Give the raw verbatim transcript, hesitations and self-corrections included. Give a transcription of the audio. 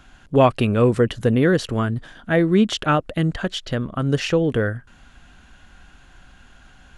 Walking over to the nearest one, I reached up and touched him on the shoulder.